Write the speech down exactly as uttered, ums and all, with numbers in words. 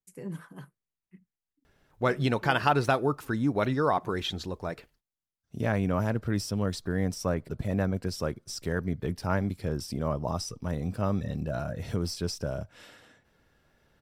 What, you know, kind of how does that work for you? What do your operations look like? Yeah, you know, I had a pretty similar experience. Like the pandemic just like scared me big time because, you know, I lost my income and uh, it was just, uh,